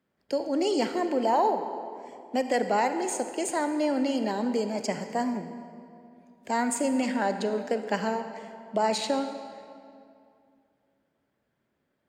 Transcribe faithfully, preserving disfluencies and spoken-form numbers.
तो उन्हें यहाँ बुलाओ, मैं दरबार में सबके सामने उन्हें इनाम देना चाहता हूँ। तानसेन ने हाथ जोड़कर कहा, बादशाह